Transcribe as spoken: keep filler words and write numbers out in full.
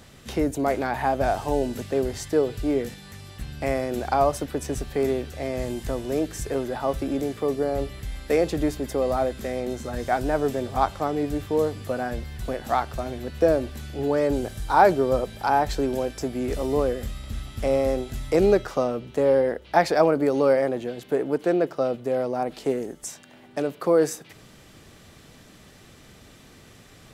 kids might not have at home, but they were still here. And I also participated in the Links. It was a healthy eating program. They introduced me to a lot of things. Like, I've never been rock climbing before, but I went rock climbing with them. When I grew up, I actually wanted to be a lawyer. And in the club, there, actually I want to be a lawyer and a judge, but within the club, there are a lot of kids. And of course,